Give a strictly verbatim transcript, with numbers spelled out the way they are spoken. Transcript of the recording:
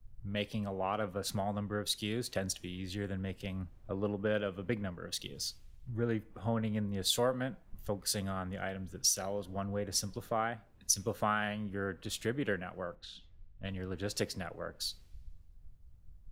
making a lot of a small number of S K Us tends to be easier than making a little bit of a big number of S K Us. Really honing in the assortment, focusing on the items that sell is one way to simplify. It's simplifying your distributor networks and your logistics networks.